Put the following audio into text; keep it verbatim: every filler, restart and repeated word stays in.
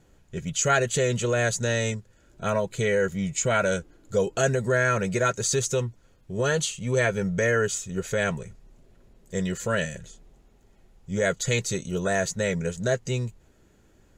If you try to change your last name, I don't care if you try to go underground and get out the system, once you have embarrassed your family and your friends, you have tainted your last name. And there's nothing